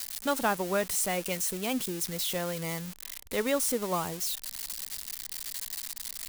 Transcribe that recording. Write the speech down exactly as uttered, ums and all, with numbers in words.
Not that I've a word to say against the Yankees, Miss Shirley, ma'am. They're real civilized.